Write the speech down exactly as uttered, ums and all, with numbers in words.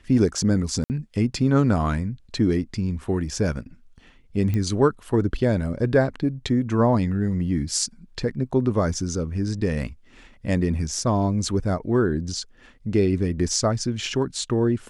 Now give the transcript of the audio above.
Felix Mendelssohn, eighteen oh nine to eighteen forty-seven. In his work for the piano adapted to drawing room use, technical devices of his day, and in his songs without words, gave a decisive short story form